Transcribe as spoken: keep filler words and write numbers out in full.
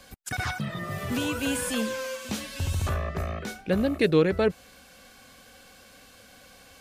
B B C. London के दौरे पर